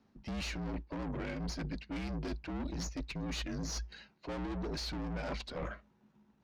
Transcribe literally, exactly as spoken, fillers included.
T-shirt programs between the two institutions followed soon after.